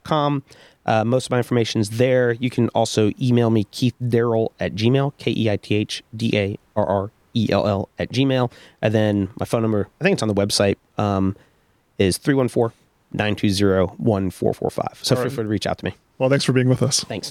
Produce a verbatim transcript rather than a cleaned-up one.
com. Uh, most of my information is there. You can also email me, Keith Darrell at Gmail, K E I T H D A R R E L L at Gmail. And then my phone number, I think it's on the website, um, is three one four, nine two zero, one four four five. So All feel right. free to reach out to me. Well, thanks for being with us. Thanks.